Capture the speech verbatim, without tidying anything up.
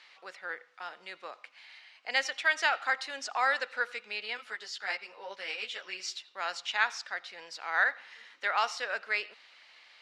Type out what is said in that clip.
with her uh, new book. And as it turns out, cartoons are the perfect medium for describing old age, at least Roz Chaff's cartoons are. They're also a great